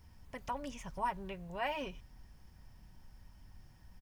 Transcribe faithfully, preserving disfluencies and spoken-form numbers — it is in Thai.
มันต้องมีสักวันหนึ่งเว้ย